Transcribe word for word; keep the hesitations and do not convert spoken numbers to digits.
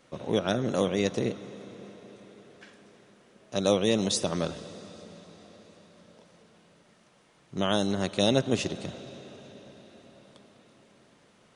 وعاء من أوعية الأوعية المستعملة، مع أنها كانت مشركة.